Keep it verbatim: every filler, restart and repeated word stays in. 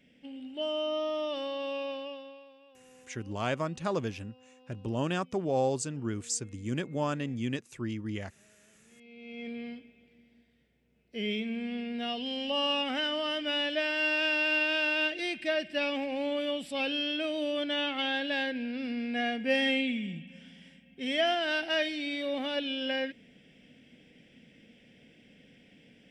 Captured live on television, had blown out the walls and roofs of the Unit one and Unit three reactors. إن الله وملائكته يصلون على النبي يا أيها الذين